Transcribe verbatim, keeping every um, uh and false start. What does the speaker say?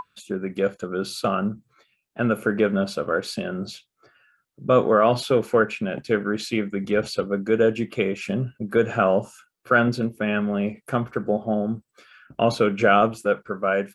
through the gift of his Son and the forgiveness of our sins. But we're also fortunate to have received the gifts of a good education, good health, friends and family, comfortable home, also jobs that provide